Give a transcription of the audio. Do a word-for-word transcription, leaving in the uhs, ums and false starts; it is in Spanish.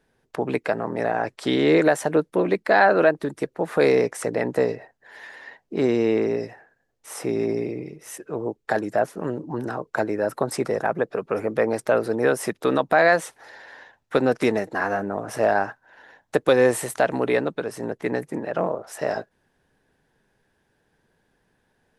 Pública, no, mira, aquí la salud pública durante un tiempo fue excelente. Y sí, s- hubo calidad, un- una calidad considerable, pero por ejemplo en Estados Unidos, si tú no pagas, pues no tienes nada, ¿no? O sea, te puedes estar muriendo, pero si no tienes dinero, o sea,